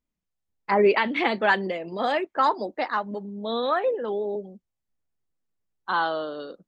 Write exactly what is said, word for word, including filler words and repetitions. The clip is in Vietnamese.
Ariana Grande mới có một cái album mới luôn. Ờ